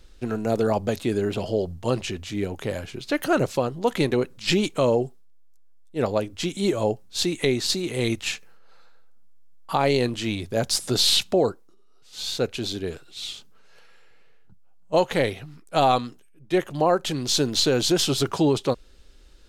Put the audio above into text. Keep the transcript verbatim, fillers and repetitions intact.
or another, I'll bet you there's a whole bunch of geocaches. They're kind of fun. Look into it. G O, you know, like G E O C A C H I N G. That's the sport, such as it is. Okay. Um, Dick Martinson says, this was the coolest on